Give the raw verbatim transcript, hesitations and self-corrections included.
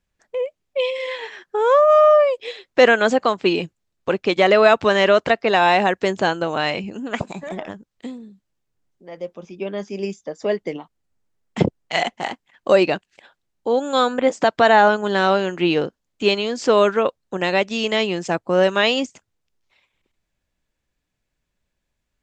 Ay, pero no se confíe, porque ya le voy a poner otra que la va a dejar pensando, mae. De por sí yo nací lista, suéltela. Oiga, un hombre está parado en un lado de un río. Tiene un zorro, una gallina y un saco de maíz.